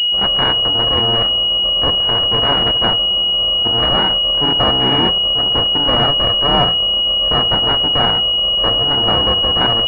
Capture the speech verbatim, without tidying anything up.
ราคาของมันเองเนี่ยก็ขายไปได้นะครับถึงแม้ว่าคือตอนนี้มันเกิดขึ้นแล้วแต่ก็เราสามารถที่จะปล่อยให้มันเบาลงไปได้